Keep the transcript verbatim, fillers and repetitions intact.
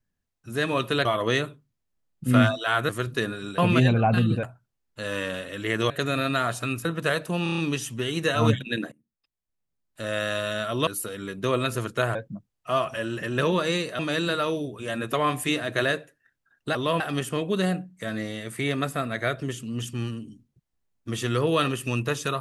زي ما قلت لك عربيه. امم. فالعادات سافرت ال- هم قوليها للعادات هنا. بتاعتك. آه، اللي هي دول كده، ان انا عشان السيل بتاعتهم مش بعيده قوي اه. عننا. آه الله، الدول اللي انا سافرتها. بتاعتنا. اه ال- اللي هو ايه، اما الا لو يعني طبعا في اكلات، لا اللهم لا مش موجوده هنا. يعني في مثلا اكلات مش مش مش اللي هو مش منتشره